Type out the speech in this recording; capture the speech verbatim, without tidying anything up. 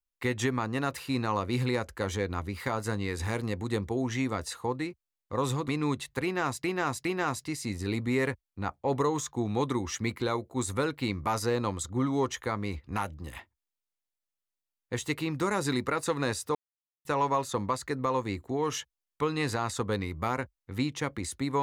Keďže ma nenadchýnala vyhliadka, že na vychádzanie z herne budem používať schody, rozhod minúť trinásť, trinásť, trinásť tisíc libier na obrovskú modrú šmykľavku s veľkým bazénom s guľôčkami na dne. Ešte kým dorazili pracovné stoly, instaloval som basketbalový kôš, plne zásobený bar, výčapy s pivom